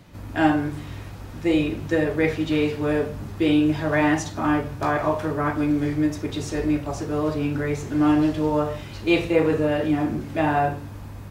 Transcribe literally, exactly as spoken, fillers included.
Um, the, the refugees were being harassed by, by ultra right-wing movements, which is certainly a possibility in Greece at the moment, or if there was a, you know, uh,